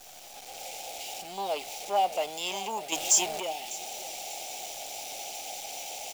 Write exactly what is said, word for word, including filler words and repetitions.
Мой папа не любит тебя.